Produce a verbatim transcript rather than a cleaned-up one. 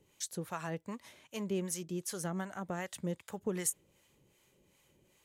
zu verhalten, indem sie die Zusammenarbeit mit Populisten